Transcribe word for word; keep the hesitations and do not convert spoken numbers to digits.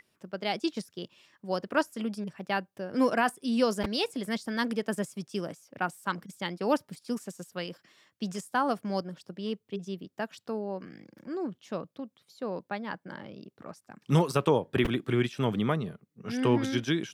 патриотический, вот, и просто люди не хотят, ну, раз ее заметили, значит, она где-то засветилась, раз сам Кристиан Диор спустился со своих пьедесталов модных, чтобы ей предъявить. Так что, ну, что, тут все понятно и просто. Но зато преувеличено внимание, что mm-hmm. к Джи Джи,